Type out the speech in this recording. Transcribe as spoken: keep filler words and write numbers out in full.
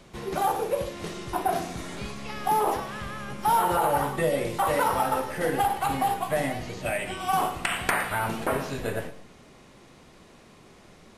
Another day saved by the Curtis Van Society. Um, this is the